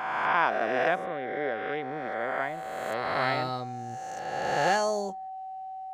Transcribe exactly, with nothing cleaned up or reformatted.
Um, well...